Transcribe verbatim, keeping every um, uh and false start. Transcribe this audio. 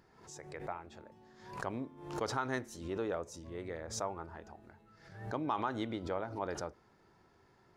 食嘅單出嚟。咁個餐廳自己都有自己嘅收銀系統嘅。咁慢慢演變咗咧，我哋就